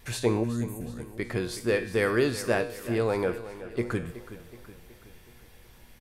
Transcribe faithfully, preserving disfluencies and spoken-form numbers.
interesting because there there is that feeling of it could